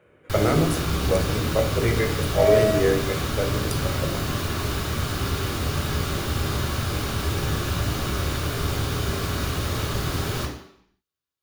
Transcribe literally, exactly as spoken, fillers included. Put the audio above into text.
Bananas was incorporated the following year when Berlin Bananas.